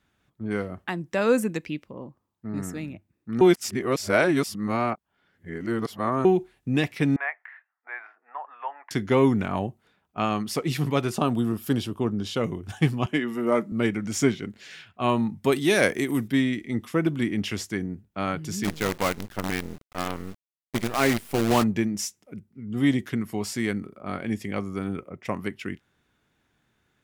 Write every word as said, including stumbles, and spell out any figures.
Yeah. And those are the people mm. who swing it. No, it's the just neck and neck. There's not long to go now. Um, so even by the time we would finish recording the show, they might have made a decision. Um, but yeah, it would be incredibly interesting uh, to see Joe Biden come in. Um, because I, for one, didn't really couldn't foresee an, uh, anything other than a Trump victory.